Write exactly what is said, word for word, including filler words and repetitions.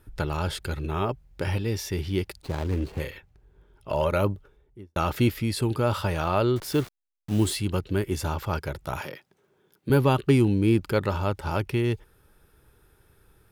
तलाश करना पहले से ही एक चैलेंज है, और अब इज़ाफ़ी फ़ीसों का ख़याल सिर्फ़ मुसीबत में इज़ाफ़ा करता है। मैं वाकई उम्मीद कर रहा था कि